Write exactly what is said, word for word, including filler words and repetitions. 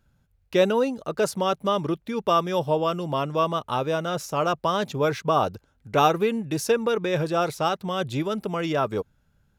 Canoeing અકસ્માતમાં મૃત્યુ પામ્યો હોવાનું માનવામાં આવ્યાના સાડા પાંચ વર્ષ બાદ ડાર્વિન ડિસેમ્બર બે હજાર સાતમાં જીવંત મળી આવ્યો.